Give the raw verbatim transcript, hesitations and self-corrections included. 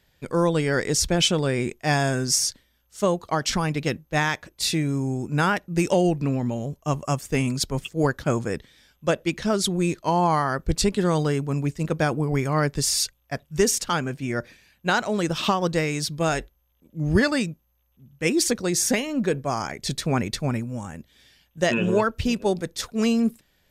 earlier, especially as folk are trying to get back to not the old normal of, of things before COVID, but because we are, particularly when we think about where we are at this at this time of year, not only the holidays, but really basically saying goodbye to twenty twenty-one, that mm-hmm. more people between